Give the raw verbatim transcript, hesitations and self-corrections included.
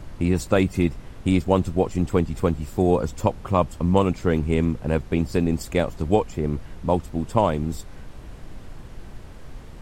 He has stated he is one to watch in twenty twenty-four as top clubs are monitoring him and have been sending scouts to watch him multiple times.